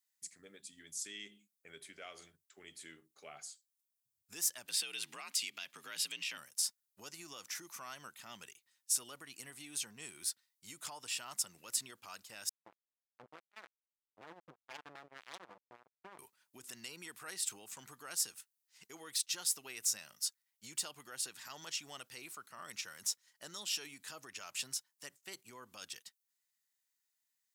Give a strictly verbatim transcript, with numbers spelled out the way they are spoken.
commitment to U N C in the two thousand twenty-two class. This episode is brought to you by Progressive Insurance. Whether you love true crime or comedy, celebrity interviews or news, you call the shots on what's in your podcast with the Name Your Price tool from Progressive. It works just the way it sounds. You tell Progressive how much you want to pay for car insurance, and they'll show you coverage options that fit your budget.